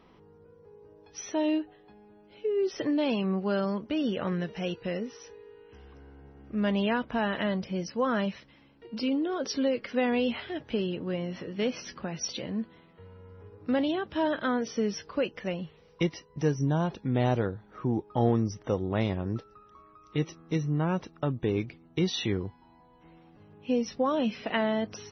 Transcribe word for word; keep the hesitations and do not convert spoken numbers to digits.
So, whose name will be on the papers? Munyapa and his wife do not look very happy with this question. Munyapa answers quickly. It does not matter who owns the land. It is not a big issue. His wife adds,